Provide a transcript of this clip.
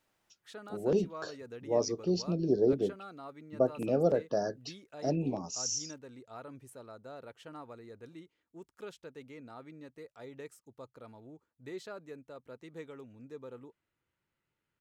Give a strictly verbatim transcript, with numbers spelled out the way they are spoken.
Wake was occasionally raided, but never attacked en masse. ಅಧೀನದಲ್ಲಿ ಆರಂಭಿಸಲಾದ ರಕ್ಷಣಾ ವಲಯದಲ್ಲಿ ಉತ್ಕೃಷ್ಟತೆಗೆ ನಾವೀನ್ಯತೆ ಐಡೆಕ್ಸ್ ಉಪಕ್ರಮವು ದೇಶಾದ್ಯಂತ ಪ್ರತಿಭೆಗಳು ಮುಂದೆ ಬರಲು